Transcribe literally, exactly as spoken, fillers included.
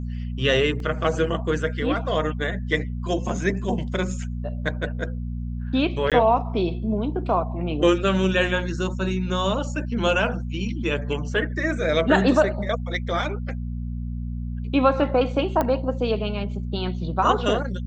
E aí, para fazer uma coisa que eu Que, adoro, né? Que é co- fazer compras. que Foi top! Muito top, amigo. quando a mulher me avisou, eu falei, nossa, que maravilha, com certeza. Ela Não, e, perguntou, você quer? vo- Eu falei, claro. e você fez sem saber que você ia ganhar esses quinhentos de Aham, voucher?